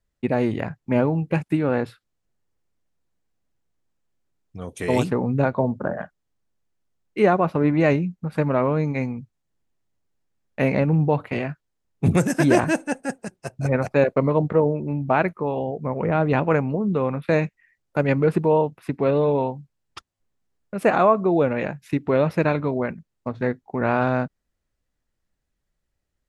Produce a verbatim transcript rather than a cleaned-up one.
Ir ahí ya. Me hago un castillo de eso, Ok. como segunda compra ya. Y ya paso a vivir ahí. No sé, me lo hago en, en, en, en un bosque ya. Y ya. Eh, No sé, después me compro un, un barco, me voy a viajar por el mundo, no sé. También veo si puedo, si puedo, no sé, hago algo bueno ya. Si puedo hacer algo bueno. No sé, curar